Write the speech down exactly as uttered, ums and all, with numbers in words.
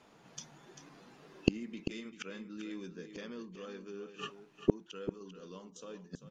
He became friendly with the camel driver who traveled alongside him.